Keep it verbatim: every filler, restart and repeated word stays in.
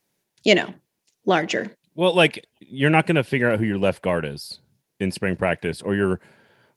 you know, larger. Well, like you're not going to figure out who your left guard is in spring practice, or your